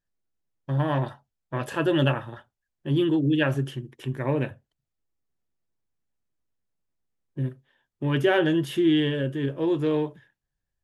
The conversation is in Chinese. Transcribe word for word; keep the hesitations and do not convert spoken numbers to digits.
哦哦，差这么大哈，那英国物价是挺挺高的。嗯，我家人去这个欧洲，